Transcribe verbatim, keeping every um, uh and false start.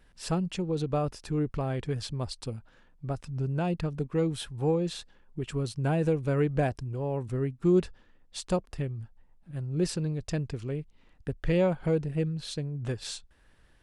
Sancho was about to reply to his master, but the Knight of the Grove's voice, which was neither very bad nor very good, stopped him, and listening attentively, the pair heard him sing this: